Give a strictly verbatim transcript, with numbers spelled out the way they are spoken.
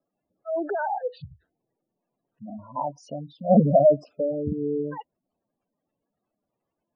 Oh gosh. I have some shout outs for you.